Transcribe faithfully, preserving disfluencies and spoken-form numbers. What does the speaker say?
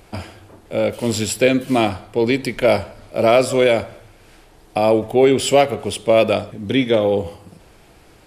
konzistentna politika razvoja, a u koju svakako spada briga o